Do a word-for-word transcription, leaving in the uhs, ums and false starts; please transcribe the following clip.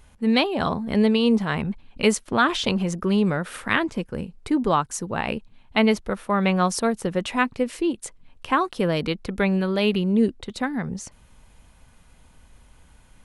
The male, in the meantime, is flashing his gleamer frantically two blocks away and is performing all sorts of attractive feats calculated to bring the lady newt to terms.